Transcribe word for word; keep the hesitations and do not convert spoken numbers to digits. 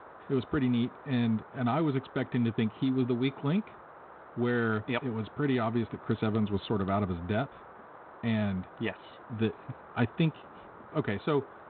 It was pretty neat, and, and I was expecting to think he was the weak link, where yep. it was pretty obvious that Chris Evans was sort of out of his depth, and yes, the I think okay. So